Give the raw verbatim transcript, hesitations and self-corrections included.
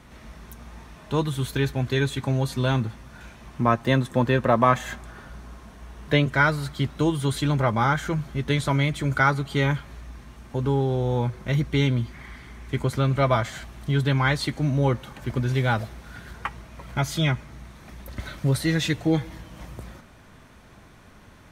Todos os três ponteiros ficam oscilando, batendo os ponteiros para baixo. Tem casos que todos oscilam para baixo e tem somente um caso que é o do R P M, fica oscilando para baixo, e os demais ficam morto, ficam desligados. Assim, ó, você já checou